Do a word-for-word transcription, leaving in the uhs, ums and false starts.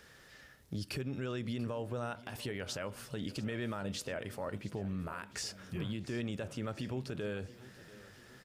you couldn't really be involved with that if you're yourself. Like you could maybe manage thirty, forty people max, yeah. but you do need a team of people to do